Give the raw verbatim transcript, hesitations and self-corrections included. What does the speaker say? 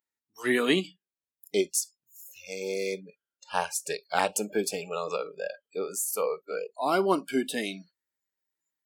Really? It's fantastic. I had some poutine when I was over there. It was so good. I want poutine.